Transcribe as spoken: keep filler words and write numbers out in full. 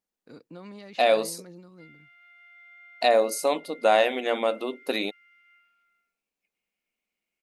Eu, não me é estranho, é, o... mas não lembro. É, o Santo Daime, ele é uma doutrina